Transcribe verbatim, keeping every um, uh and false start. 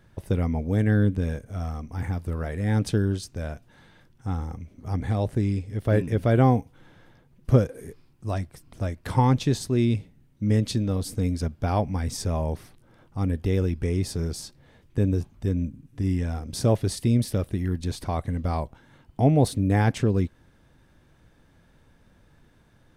that I'm a winner, that um, I have the right answers, that um, I'm healthy. If I mm. if I don't put like like consciously mention those things about myself on a daily basis, then the then the um, self-esteem stuff that you were just talking about almost naturally